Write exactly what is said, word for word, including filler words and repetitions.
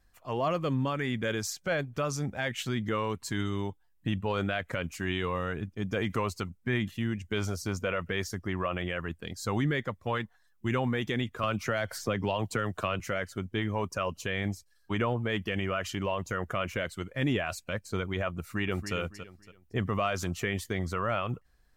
a lot of the money that is spent doesn't actually go to people in that country, or it, it, it goes to big, huge businesses that are basically running everything. So we make a point. We don't make any contracts, like long-term contracts with big hotel chains. We don't make any actually long-term contracts with any aspect, so that we have the freedom, freedom, to, freedom, to, freedom to improvise and change things around.